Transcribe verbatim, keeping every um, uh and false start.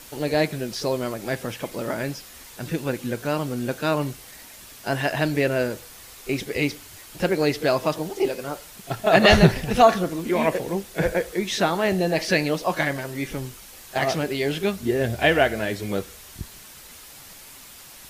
Like, I can still remember like my first couple of rounds, and people would like look at him and look at him, and him being a he's, he's typical East Belfast going, what are you looking at? And then the, the fella comes up and goes, you want a photo? Who's Sammy? And then the next thing you know, okay, I remember you from X uh, amount of years ago. Yeah, I recognise him with